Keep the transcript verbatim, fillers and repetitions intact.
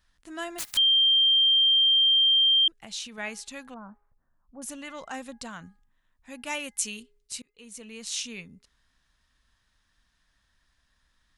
The moment as she raised her glass was a little overdone, her gaiety too easily assumed.